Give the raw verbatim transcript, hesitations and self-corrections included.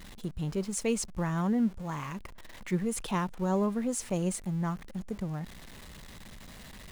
He painted his face brown and black, drew his cap well over his face, and knocked at the door.